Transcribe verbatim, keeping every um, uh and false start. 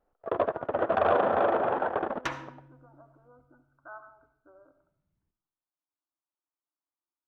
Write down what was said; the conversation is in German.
Mit den ägyptischen Sklaven gespielt.